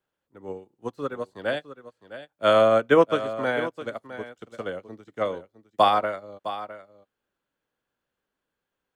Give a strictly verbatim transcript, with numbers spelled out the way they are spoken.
nebo o co tady vlastně ne, tady vlastně ne. Uh, jde o to, že jsme uh, celý Afflebot přepsali, jak jsem to říkal, pár, pár